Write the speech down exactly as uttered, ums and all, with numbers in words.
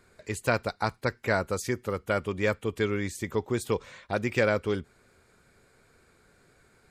è stata attaccata, si è trattato di atto terroristico. Questo ha dichiarato il